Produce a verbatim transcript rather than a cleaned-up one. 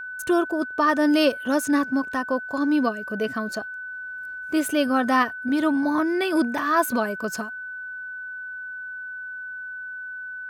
स्टोरको उत्पादनले रचनात्मकताको कमी भएको देखाउँछ, त्यसले गर्दा मेरो मन नै उदास भएको छ।